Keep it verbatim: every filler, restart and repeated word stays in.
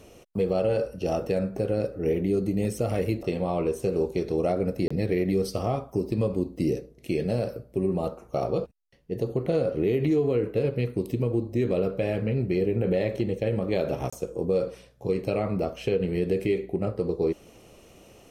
මෙවර ජාත්‍යන්තර රේඩියෝ දිනය සහ එහි තේමාව ලෙස ලෝකයේ තෝරාගෙන තියෙන්නේ රේඩියෝ සහ කෘත්‍රිම බුද්ධිය කියන පුළුල් මාතෘකාව. එතකොට රේඩියෝ වලට මේ කෘත්‍රිම බුද්ධිය බලපෑමෙන් බේරෙන්න බෑ කියන එකයි මගේ අදහස. ඔබ කොයිතරම් දක්ෂ නිවේදකයෙක් වුණත්, ඔබ කොයි